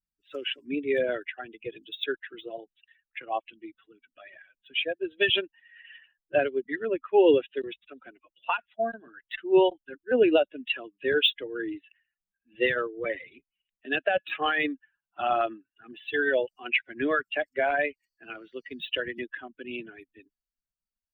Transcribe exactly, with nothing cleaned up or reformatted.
social media or trying to get into search results, which would often be polluted by ads. So she had this vision that it would be really cool if there was some kind of a platform or a tool that really let them tell their stories their way. And at that time, um, I'm a serial entrepreneur, tech guy, and I was looking to start a new company, and I'd been